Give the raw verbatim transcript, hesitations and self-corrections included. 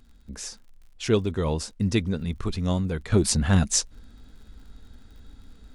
"Thanks," shrilled the girls, indignantly putting on their coats and hats.